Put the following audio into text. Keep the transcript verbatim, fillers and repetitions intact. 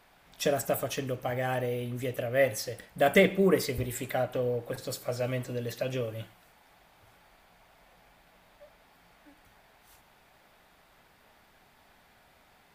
ce la sta facendo pagare in vie traverse. Da te pure si è verificato questo sfasamento delle stagioni?